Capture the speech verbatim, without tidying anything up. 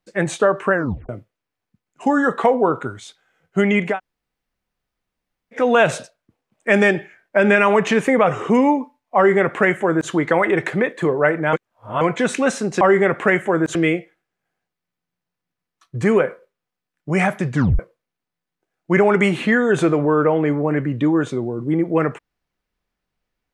and start praying with them? Who are your coworkers who need God? Make a list. And then, and then I want you to think about, who are you going to pray for this week? I want you to commit to it right now. Don't just listen to, are you going to pray for this me? Do it. We have to do it. We don't want to be hearers of the word only. We want to be doers of the word. We want to